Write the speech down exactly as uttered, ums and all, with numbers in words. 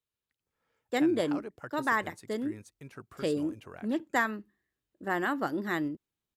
Chánh định có ba đặc tính: thiện, nhất tâm và nó vận hành